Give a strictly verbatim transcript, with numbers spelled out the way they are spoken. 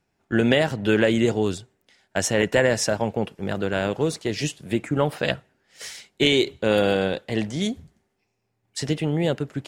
le maire de La Île-et-Rose. Elle est allée à sa rencontre, le maire de La Île-et-Rose, qui a juste vécu l'enfer. Et euh, elle dit, c'était une nuit un peu plus